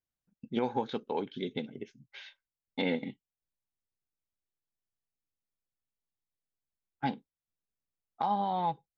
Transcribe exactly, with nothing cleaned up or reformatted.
両方ちょっと追い切れてないですね。ええ、はい。ああ、